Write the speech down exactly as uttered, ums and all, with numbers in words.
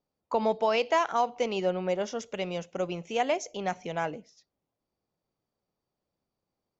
Como poeta ha obtenido numerosos premios provinciales y nacionales.